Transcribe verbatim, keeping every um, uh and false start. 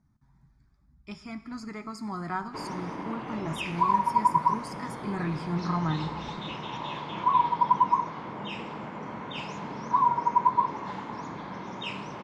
Ejemplos griegos moderados son el culto y las creencias etruscas y la religión romana.